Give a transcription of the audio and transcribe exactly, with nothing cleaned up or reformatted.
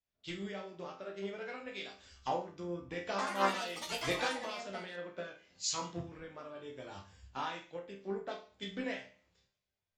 කිව්වේ අවුරුදු හතරකින් ඉවර කරන්න කියලා. අවුරුදු දෙකමාරයි දෙකයි මාස නවයකට සම්පූර්ණයෙන්ම අර වැඩේ කළා. ආයි කොටි පුරුටක් තිබ්බේ නැහැ.